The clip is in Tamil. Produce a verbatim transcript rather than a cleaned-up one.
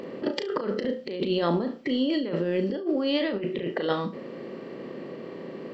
ஒருத்தருக்கு ஒருத்தர் தெரியாம தீயில விழுந்து உயிரை விட்டிருக்கலாம்.